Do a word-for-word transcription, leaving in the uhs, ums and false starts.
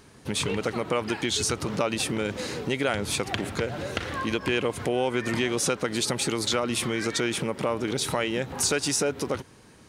My tak naprawdę pierwszy set oddaliśmy nie grając w siatkówkę i dopiero w połowie drugiego seta gdzieś tam się rozgrzaliśmy i zaczęliśmy naprawdę grać fajnie. Trzeci set to tak